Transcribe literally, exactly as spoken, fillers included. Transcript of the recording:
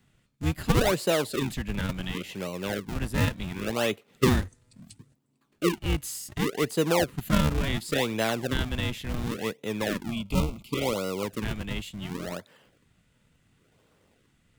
we call ourselves interdenominational. And they're like, what does that mean? And I'm like, it, it's it, it's a more profound way of saying non-denominational in, in that we don't care what denomination you are.